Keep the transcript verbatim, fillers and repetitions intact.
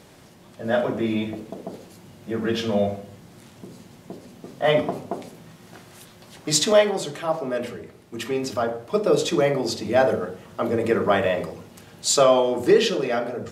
And that would be the original angle. These two angles are complementary, which means if I put those two angles together, I'm going to get a right angle. So visually, I'm going to